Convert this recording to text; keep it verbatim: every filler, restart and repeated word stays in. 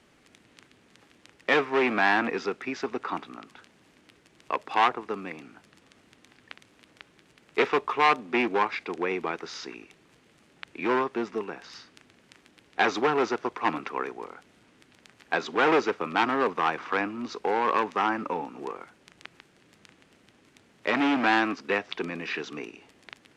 Every man is a piece of the continent, a part of the main. If a clod be washed away by the sea, Europe is the less, as well as if a promontory were, as well as if a manor of thy friends or of thine own were. Any man's death diminishes me,